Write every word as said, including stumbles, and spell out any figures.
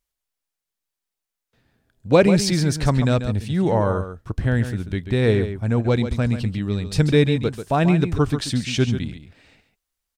Wedding season is coming up, and if you are preparing for the big day, I know wedding planning can be really intimidating, but finding the perfect suit shouldn't be.